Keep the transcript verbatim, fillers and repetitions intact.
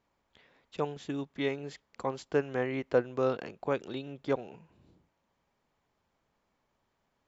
Cheong Soo Pieng Constance Mary Turnbull and Quek Ling Kiong